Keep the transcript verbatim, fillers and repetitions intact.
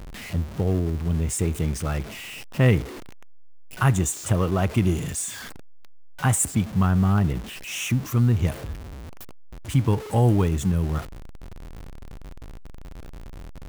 and bold when they say things like, "Hey, I just tell it like it is. I speak my mind and shoot from the hip. People always know where